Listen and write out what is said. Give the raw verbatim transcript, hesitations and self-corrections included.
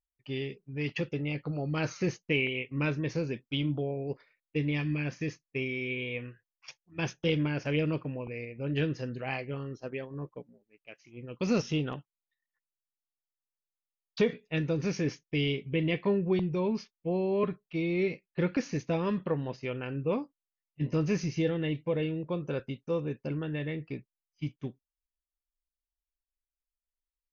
que de hecho tenía como más, este, más mesas de pinball, tenía más, este, más temas, había uno como de Dungeons and Dragons, había uno como de casino, cosas así, ¿no? Sí, entonces este venía con Windows porque creo que se estaban promocionando, entonces hicieron ahí por ahí un contratito de tal manera en que si tu